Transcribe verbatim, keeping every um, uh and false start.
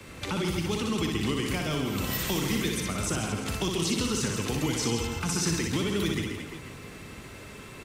A veinticuatro noventa y nueve cada uno. Horribles para asar o trocitos de cerdo con hueso a sesenta y nueve noventa y nueve.